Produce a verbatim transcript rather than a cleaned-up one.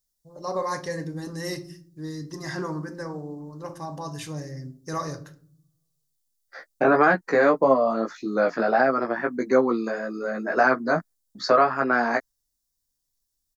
العبها معاك يعني، بما ان ايه الدنيا حلوه ما بيننا، ونرفع عن بعض شويه يعني. ايه رايك؟ انا معاك يابا في ال- في الالعاب. انا بحب جو ال- ال- الالعاب ده بصراحه. انا